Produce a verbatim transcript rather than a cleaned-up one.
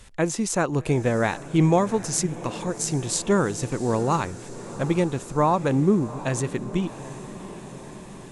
As he sat looking thereat, he marveled to see that the heart seemed to stir as if it were alive, and began to throb and move as if it beat.